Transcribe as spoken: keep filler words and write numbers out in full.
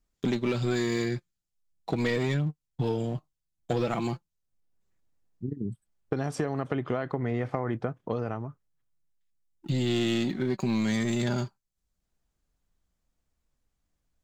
películas de comedia o, o drama. ¿Tenés así una película de comedia favorita o de drama? Y de comedia...